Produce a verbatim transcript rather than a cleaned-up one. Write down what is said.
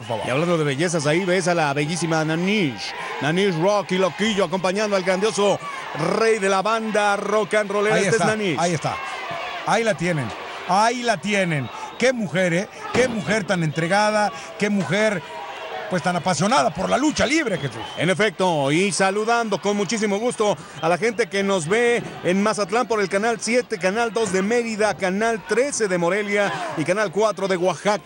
Y hablando de bellezas, ahí ves a la bellísima Nanish. Nanish Rocky Loquillo acompañando al grandioso rey de la banda rock and rollera. Ahí está, Nanish. Ahí está. Ahí la tienen. Ahí la tienen. Qué mujer, ¿eh? Qué mujer tan entregada. Qué mujer, pues, tan apasionada por la lucha libre, Jesús. En efecto, y saludando con muchísimo gusto a la gente que nos ve en Mazatlán por el Canal siete, Canal dos de Mérida, Canal trece de Morelia y Canal cuatro de Oaxaca.